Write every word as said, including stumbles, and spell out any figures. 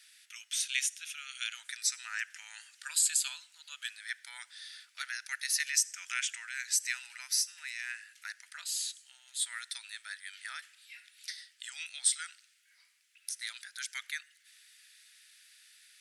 Propsliste for å høre hvem som er på plass i salen, og da begynner vi på Arbeiderpartiets liste, og der står det Stian Olafsen, og jeg er på plass, og så er det Tonje Bergum Jahr, Jon Åslund, Stian Petersbakken,